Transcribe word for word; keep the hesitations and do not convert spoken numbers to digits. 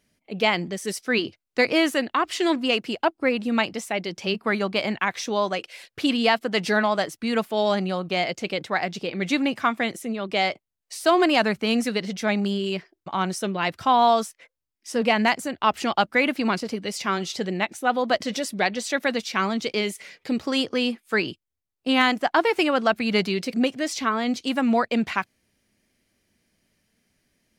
Again, this is free. There is an optional V I P upgrade you might decide to take where you'll get an actual like P D F of the journal that's beautiful, and you'll get a ticket to our Educate and Rejuvenate conference, and you'll get so many other things. You'll get to join me on some live calls. So again, that's an optional upgrade if you want to take this challenge to the next level, but to just register for the challenge is completely free. And the other thing I would love for you to do to make this challenge even more impactful